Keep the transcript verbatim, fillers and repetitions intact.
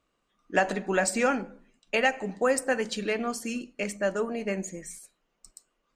La tripulación era compuesta de chilenos y estadounidenses.